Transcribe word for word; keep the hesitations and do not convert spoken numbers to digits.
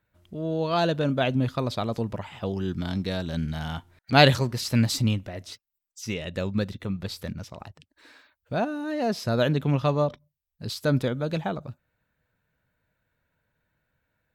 وغالبا بعد ما يخلص على طول بروح حول مانجا، لأن ما لي خلق استنى سنين بعد زيادة وما أدري كم بستنى صراحة. فيس هذا عندكم الخبر، استمتعوا باقي الحلقة.